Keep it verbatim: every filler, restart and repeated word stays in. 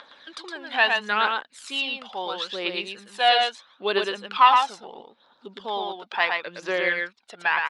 gentleman has not seen Polish ladies and says what is impossible. The Pole with the pipe observed to Max